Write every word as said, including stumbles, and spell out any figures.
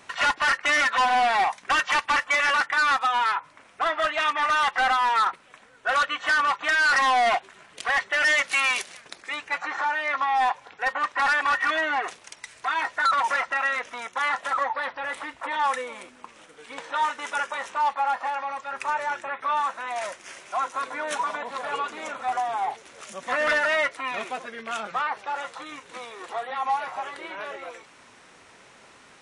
Ci appartengono, non ci appartiene la cava, non vogliamo l'opera, ve lo diciamo chiaro, queste reti finché ci saremo le butteremo giù, basta con queste reti, basta con queste recinzioni, i soldi per quest'opera servono per fare altre cose, non so più come dobbiamo dirvelo, sulle reti, basta reciti, vogliamo essere liberi.